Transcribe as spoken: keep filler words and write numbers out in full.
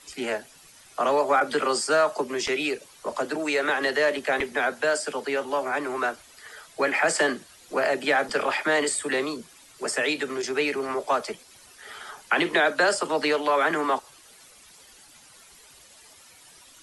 بها. رواه عبد الرزاق بن جرير، وقد روي معنى ذلك عن ابن عباس رضي الله عنهما والحسن وأبي عبد الرحمن السلمي وسعيد بن جبير المقاتل. عن ابن عباس رضي الله عنهما